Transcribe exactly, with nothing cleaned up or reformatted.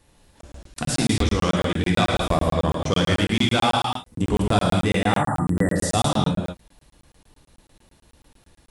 Ah sì, poi c'è una credibilità da farla, però c'è la credibilità di portare l'idea diversa,